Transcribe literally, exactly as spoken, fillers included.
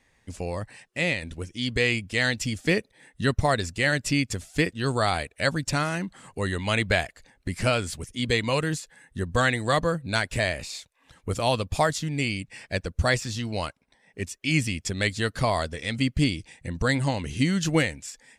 for. And with eBay Guarantee Fit, your part is guaranteed to fit your ride every time or your money back. Because with eBay Motors, you're burning rubber, not cash. With all the parts you need at the prices you want, it's easy to make your car the M V P and bring home huge wins.